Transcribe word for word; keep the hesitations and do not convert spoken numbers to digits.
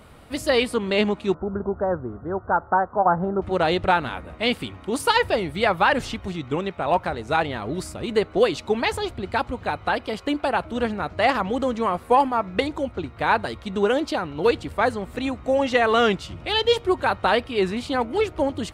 Isso é isso mesmo que o público quer ver, ver o Katar correndo por aí pra nada. Enfim, o Cypher envia vários tipos de drone pra localizarem a Ursa e depois começa a explicar pro Katar que as temperaturas na Terra mudam de uma forma bem complicada e que durante a noite faz um frio congelante. Ele diz pro Katar que existem alguns pontos